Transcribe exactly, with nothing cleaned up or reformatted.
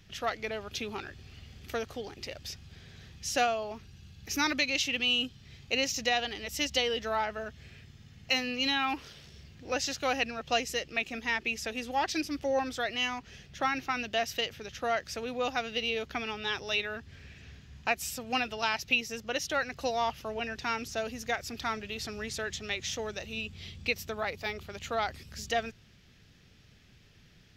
truck get over two hundred for the coolant tips. So it's not a big issue to me. It is to Devin, and it's his daily driver. And, you know, let's just go ahead and replace it, make him happy. So he's watching some forums right now, trying to find the best fit for the truck. So we will have a video coming on that later. That's one of the last pieces, but it's starting to cool off for winter time, so he's got some time to do some research and make sure that he gets the right thing for the truck. Because Devin